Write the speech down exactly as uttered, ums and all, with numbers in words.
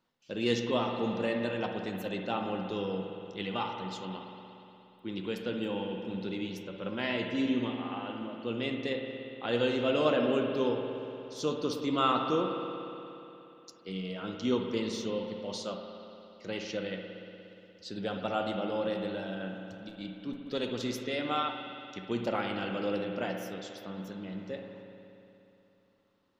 riesco a comprendere la potenzialità molto elevata, insomma. Quindi questo è il mio punto di vista. Per me Ethereum attualmente a livello di valore è molto sottostimato e anch'io penso che possa crescere, se dobbiamo parlare di valore del, di, di tutto l'ecosistema, che poi traina il valore del prezzo sostanzialmente.